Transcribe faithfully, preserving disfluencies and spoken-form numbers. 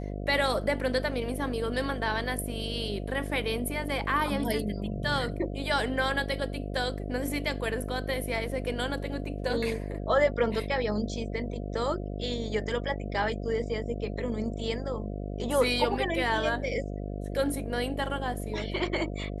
Pero de pronto también mis amigos me mandaban así referencias de, ah, ya viste Ay, este no. TikTok. Y yo, no, no tengo TikTok. No sé si te acuerdas cuando te decía eso de que no, no tengo TikTok. Sí. O de pronto que había un chiste en TikTok y yo te lo platicaba y tú decías de que, pero no entiendo. Y yo, Sí, yo ¿cómo me que no quedaba entiendes? con signo de interrogación.